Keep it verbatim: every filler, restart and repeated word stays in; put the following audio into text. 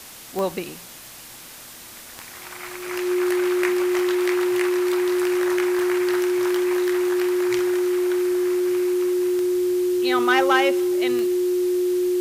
will be. You know, my life in